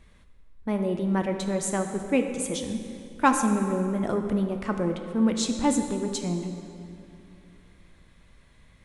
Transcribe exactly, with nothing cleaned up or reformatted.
my lady muttered to herself with great decision, crossing the room and opening a cupboard, from which she presently returned.